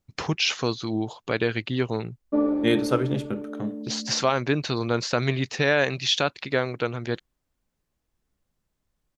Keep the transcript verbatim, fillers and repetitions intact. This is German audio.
Putschversuch bei der Regierung. Nee, das habe ich nicht mitbekommen. Das, das war im Winter so, und dann ist da Militär in die Stadt gegangen und dann haben wir halt